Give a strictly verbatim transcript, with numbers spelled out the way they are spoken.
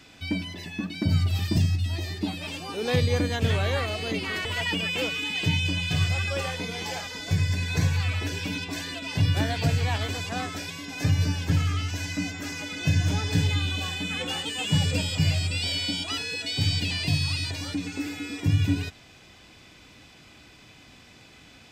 उसलाई लिएर जानुभयो अब बाजा बजिराखेको छ